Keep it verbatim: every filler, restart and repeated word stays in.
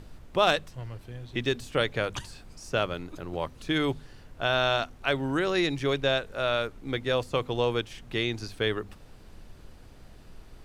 But he did strike out seven and walk two. Uh, I really enjoyed that. Uh, Miguel Sokolovic gains his favorite